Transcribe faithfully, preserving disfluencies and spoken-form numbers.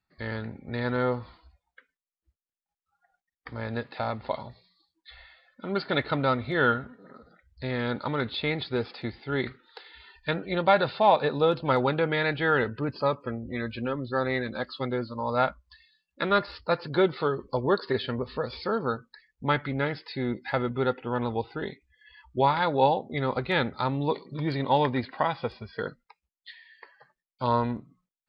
and nano my init tab file. I'm just going to come down here and I'm going to change this to three. And you know, by default, it loads my window manager and it boots up, and you know, GNOME's running and X Windows and all that. And that's that's good for a workstation, but for a server, it might be nice to have it boot up to run level three. Why? Well, you know, again, I'm lo using all of these processes here. Um,